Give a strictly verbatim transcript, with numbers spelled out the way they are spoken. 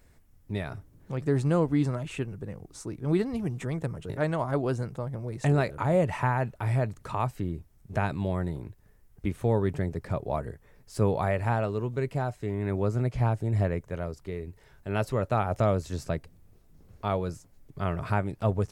Yeah. Like, there's no reason I shouldn't have been able to sleep. And we didn't even drink that much. Like, I know I wasn't fucking wasted. And, like, I had had, I had coffee that morning before we drank the cut water. So I had had a little bit of caffeine. It wasn't a caffeine headache that I was getting. And that's what I thought. I thought it was just, like, I was, I don't know, having a with